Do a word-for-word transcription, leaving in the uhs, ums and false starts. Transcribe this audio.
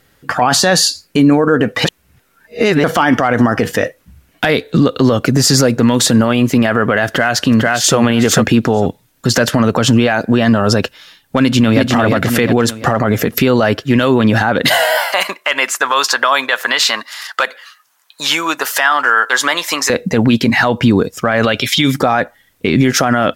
process in order to pitch to find product market fit. I look, this is like the most annoying thing ever, but after asking so, so many different so, people, because that's one of the questions we we end on, I was like, when did you know you had product market fit? What does product market fit feel like? You know when you have it. and, and it's the most annoying definition. But you, the founder, there's many things that, that we can help you with, right? Like if you've got, if you're trying to